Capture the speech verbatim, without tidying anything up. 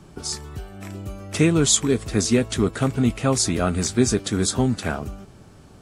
Taylor Swift has yet to accompany Kelce on his visit to his hometown.